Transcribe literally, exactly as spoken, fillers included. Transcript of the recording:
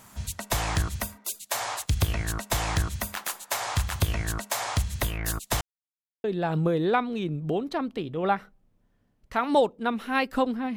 là mười lăm nghìn bốn trăm tỷ đô la. Tháng một năm hai không hai